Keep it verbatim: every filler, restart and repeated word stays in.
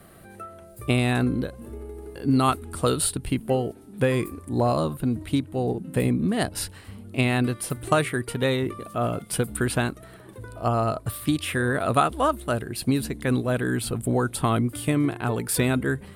and not close to people they love and people they miss. And it's a pleasure today uh, to present uh, a feature about love letters, music and letters of wartime Kim Alexander.